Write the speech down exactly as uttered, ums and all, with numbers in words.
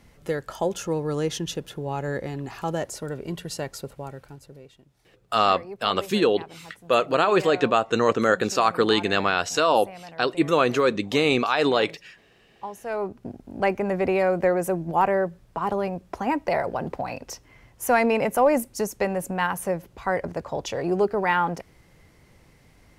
their cultural relationship to water and how that sort of intersects with water conservation. Uh, on the field, but what I always liked about the North American Soccer League and M I S L, I, even though I enjoyed the game, I liked... Also, like in the video, there was a water bottling plant there at one point. So, I mean, it's always just been this massive part of the culture. You look around